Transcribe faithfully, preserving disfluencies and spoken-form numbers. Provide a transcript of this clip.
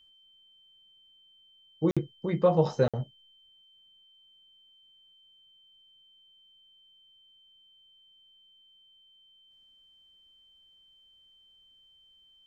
Oui, oui, pas forcément.